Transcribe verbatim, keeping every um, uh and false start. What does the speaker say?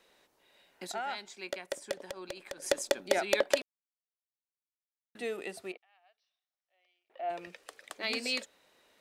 It ah. eventually gets through the whole ecosystem. Yeah. So you're keeping. Do is we add a. Um, now you need.